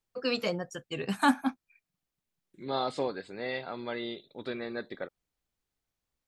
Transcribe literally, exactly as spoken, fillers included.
僕みたいになっちゃってる。まあそうですね。あんまり大人になってから